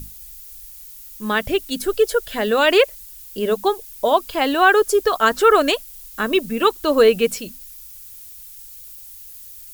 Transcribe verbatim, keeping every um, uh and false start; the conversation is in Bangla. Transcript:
মাঠে কিছু কিছু খেলোয়াড়ের এরকম অখেলোয়াড়োচিত আচরণে আমি বিরক্ত হয়ে গেছি।